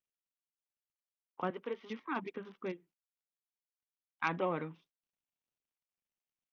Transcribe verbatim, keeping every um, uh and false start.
Quase preço de fábrica essas coisas. Adoro.